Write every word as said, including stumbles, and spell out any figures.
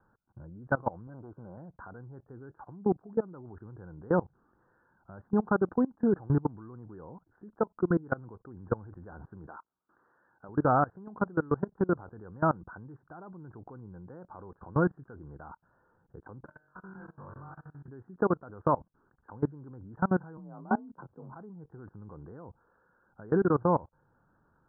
이자가 없는 대신에 다른 혜택을 전부 포기한다고 보시면 되는데요. 신용카드 포인트 적립은 물론이고요. 실적 금액이라는 것도 인정을 해주지 않습니다. 우리가 신용카드별로 혜택을 받으려면 반드시 따라붙는 조건이 있는데 바로 전월 실적입니다. 전달 얼마 하는지를 실적을 따져서 정해진 금액 이상을 사용해야만 각종 할인 혜택을 주는 건데요. 예를 들어서